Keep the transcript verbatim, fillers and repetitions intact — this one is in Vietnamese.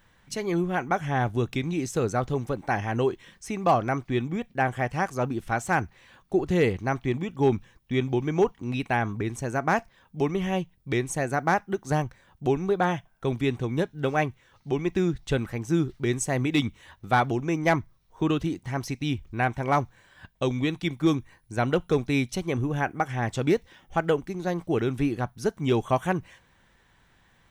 Trách nhiệm hữu hạn Bắc Hà vừa kiến nghị Sở Giao thông Vận tải Hà Nội xin bỏ năm tuyến buýt đang khai thác do bị phá sản. Cụ thể, năm tuyến buýt gồm tuyến bốn mươi mốt Nghi Tàm bến xe Giáp Bát, bốn mươi hai bến xe Giáp Bát Đức Giang, bốn mươi ba Công viên Thống nhất Đông Anh, bốn mươi tư Trần Khánh Dư bến xe Mỹ Đình và bốn mươi lăm khu đô thị Tham City Nam Thăng Long. Ông Nguyễn Kim Cương, giám đốc công ty trách nhiệm hữu hạn Bắc Hà cho biết, hoạt động kinh doanh của đơn vị gặp rất nhiều khó khăn.